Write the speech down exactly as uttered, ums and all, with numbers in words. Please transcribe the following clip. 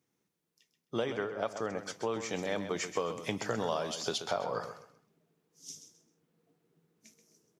Later, after an explosion, Ambush Bug internalized this power.